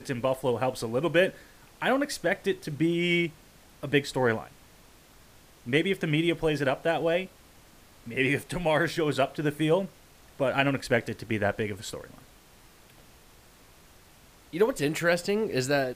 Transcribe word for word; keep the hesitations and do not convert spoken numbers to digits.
in Buffalo helps a little bit. I don't expect it to be a big storyline. Maybe if the media plays it up that way, maybe if Damar shows up to the field, but I don't expect it to be that big of a storyline. You know what's interesting is that